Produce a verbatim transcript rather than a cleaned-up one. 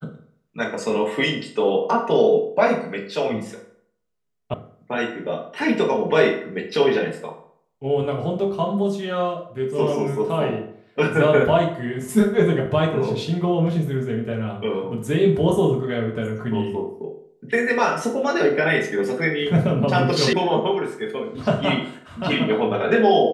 なんかその雰囲気と、あと、バイクめっちゃ多いんですよ。あ、バイクが。タイとかもバイクめっちゃ多いじゃないですか。おー、なんか本当カンボジア、ベトナム、そうそうそうタイ、そザ・バイク、すべてがバイクう。だし、信号を無視するぜ、みたいな。うん。もう全員暴走族がよ、みたいなそうそ国。うそう。全然まあ、そこまではいかないですけど、さすがに、まあちゃんと信もちろん。号も守るんですけど、ギリ、ギリ日本だから。でも、